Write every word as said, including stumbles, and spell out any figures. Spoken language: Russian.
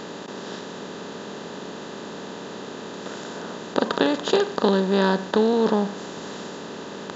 подключи клавиатуру